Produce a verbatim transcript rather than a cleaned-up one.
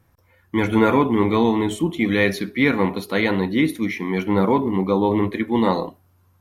Международный уголовный суд является первым постоянно действующим международным уголовным трибуналом.